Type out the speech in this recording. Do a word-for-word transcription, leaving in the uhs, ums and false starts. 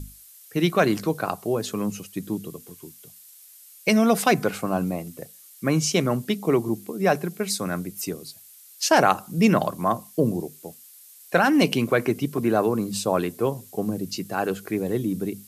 per i quali il tuo capo è solo un sostituto dopo tutto. E non lo fai personalmente, ma insieme a un piccolo gruppo di altre persone ambiziose. Sarà, di norma, un gruppo. Tranne che in qualche tipo di lavoro insolito, come recitare o scrivere libri,